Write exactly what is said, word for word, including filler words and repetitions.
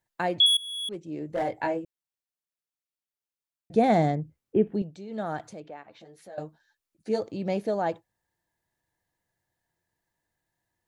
I with you that I, again, if we do not take action, so feel you may feel like